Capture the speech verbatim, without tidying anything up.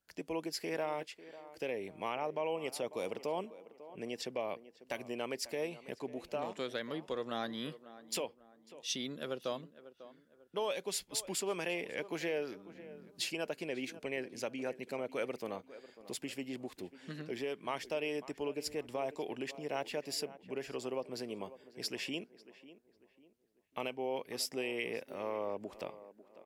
typologický hráč, který má rád balón, něco jako Everton, není třeba tak dynamický jako Buchta. No to je zajímavý porovnání. Co? Sheen, Everton? No, jako způsobem hry, jakože Sheena taky nevíš úplně zabíhat někam jako Evertona. To spíš vidíš Buchtu. Mm-hmm. Takže máš tady typologické dva jako odlišní hráče a ty se budeš rozhodovat mezi nima. Jestli Sheen, anebo jestli uh, Buchta.